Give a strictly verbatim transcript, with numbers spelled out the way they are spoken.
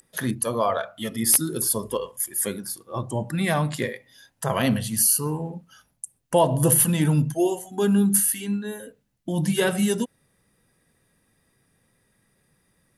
escrito. Agora, eu disse, eu sou, da foi a tua opinião, que é, está bem, mas isso pode definir um povo, mas não define o dia a dia do.